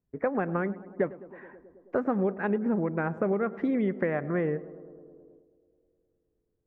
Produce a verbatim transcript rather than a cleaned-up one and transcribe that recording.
ก็เหมือนน้องแบบถ้าสมมติอันนี้สมมตินะสมมติว่าพี่มีแฟนเว้ย